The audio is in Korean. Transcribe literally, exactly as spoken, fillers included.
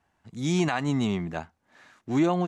이난희님입니다. 우영우